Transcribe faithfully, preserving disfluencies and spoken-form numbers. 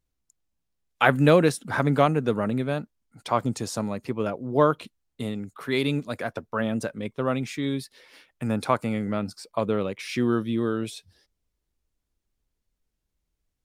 I've noticed, having gone to the running event, talking to some like people that work in creating, like at the brands that make the running shoes, and then talking amongst other like shoe reviewers,